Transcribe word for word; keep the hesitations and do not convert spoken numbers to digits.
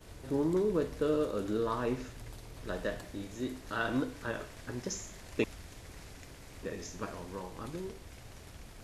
don't know whether a life like that is it. I'm I I'm just think that is right or wrong. I mean